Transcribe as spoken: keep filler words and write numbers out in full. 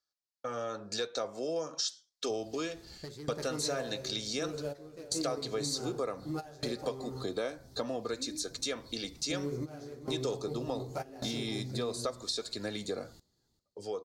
для того, чтобы потенциальный клиент, сталкиваясь с выбором перед покупкой, да, кому обратиться, к тем или к тем, недолго думал и делал ставку все-таки на лидера. Вот.